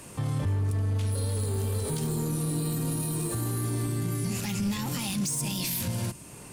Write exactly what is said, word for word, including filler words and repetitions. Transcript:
But now I am safe.